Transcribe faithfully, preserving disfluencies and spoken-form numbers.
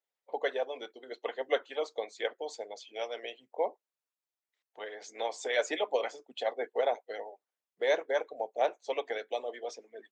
poco allá donde tú vives. Por ejemplo, aquí los conciertos en la Ciudad de México, pues no sé, así lo podrás escuchar de fuera, pero ver, ver como tal, solo que de plano vivas en un edificio.